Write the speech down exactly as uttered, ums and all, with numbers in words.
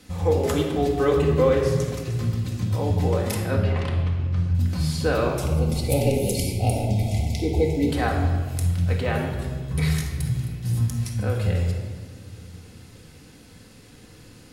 Oh, we pulled broken, boys. Oh boy, okay. So, let's go ahead and just uh, do a quick recap again. Okay.